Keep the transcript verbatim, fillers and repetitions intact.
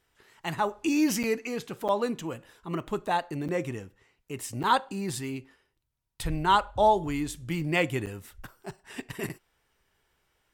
and how easy it is to fall into it. I'm going to put that in the negative. It's not easy to not always be negative.